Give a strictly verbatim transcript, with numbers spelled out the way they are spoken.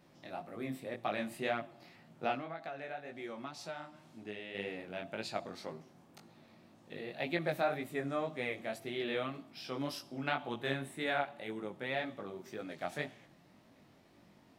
en la provincia de Palencia, la nueva caldera de biomasa de la empresa Prosol. Eh, hay que empezar diciendo que en Castilla y León somos una potencia europea en producción de café.